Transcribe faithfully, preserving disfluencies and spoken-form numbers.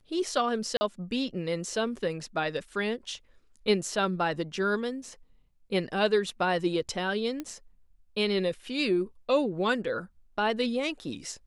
He saw himself beaten in some things by the French, in some by the Germans, in others by the Italians, and in a few, oh wonder, by the Yankees.